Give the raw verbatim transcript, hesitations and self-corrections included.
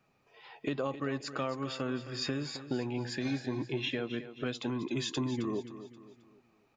It operates cargo services linking cities in Asia with Western and Eastern Europe.